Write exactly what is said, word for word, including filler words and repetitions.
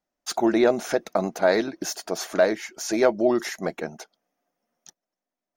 Vaskulären Fettanteil ist das Fleisch sehr wohlschmeckend.